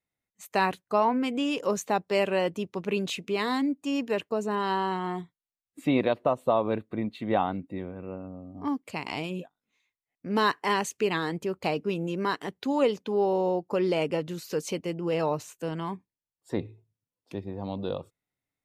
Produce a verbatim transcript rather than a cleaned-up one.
Star comedy o sta per tipo principianti? Per cosa? Sì, in realtà stava per principianti. Per... Ok, ma aspiranti, ok, quindi ma tu e il tuo collega, giusto? Siete due host, no? Sì, sì, sì, siamo due host.